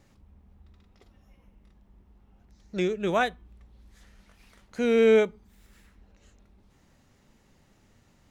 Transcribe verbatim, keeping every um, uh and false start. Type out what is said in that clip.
หรือหรือว่าคือ